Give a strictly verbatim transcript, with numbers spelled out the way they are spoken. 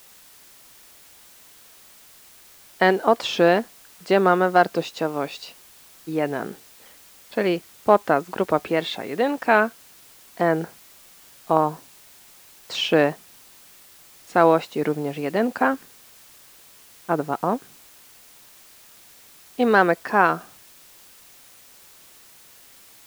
N O trzy, gdzie mamy wartościowość jeden. Czyli potas grupa pierwsza jedynka, N O trzy całości również jedynka, H dwa O. I mamy K